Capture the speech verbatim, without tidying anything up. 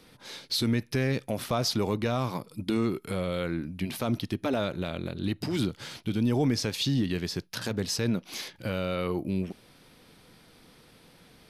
se mettait en face le regard de, euh, d'une femme qui n'était pas la, la, la, l'épouse de De Niro, mais sa fille. Et il y avait cette très belle scène euh, où on